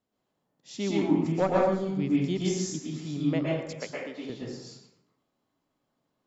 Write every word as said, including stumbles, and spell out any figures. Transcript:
She would reward him with gifts if he met expectations.